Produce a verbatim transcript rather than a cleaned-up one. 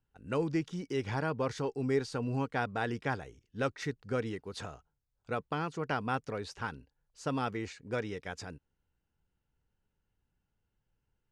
नौदेखि एघार वर्ष उमेर समूहका बालिकालाई लक्षित गरिएको छ र पाँचवटा मात्र स्थान समावेश गरिएका छन्।